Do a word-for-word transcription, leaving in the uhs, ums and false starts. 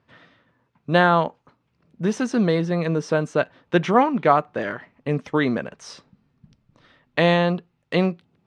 Now, this is amazing in the sense that the drone got there in three minutes. And in